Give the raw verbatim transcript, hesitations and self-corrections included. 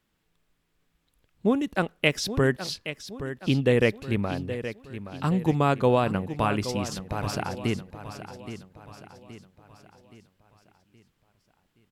Ngunit ang experts, Ngunit ang experts indirectly man, indirectly man ang gumagawa ng policies para sa atin.